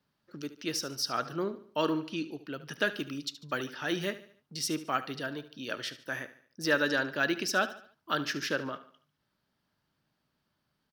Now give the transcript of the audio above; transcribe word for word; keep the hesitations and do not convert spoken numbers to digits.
वित्तीय संसाधनों और उनकी उपलब्धता के बीच बड़ी खाई है जिसे पाटे जाने की आवश्यकता है। ज्यादा जानकारी के साथ अंशु शर्मा।